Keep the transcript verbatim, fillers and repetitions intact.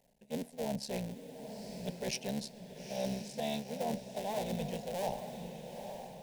influencing the Christians and saying, we don't allow images at all.